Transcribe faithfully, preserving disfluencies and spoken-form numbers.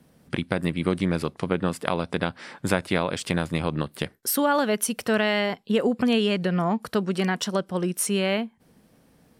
prípadne vyvodíme zodpovednosť, ale teda zatiaľ ešte nás nehodnoťte. Sú ale veci, ktoré je úplne jedno, kto bude na čele polície.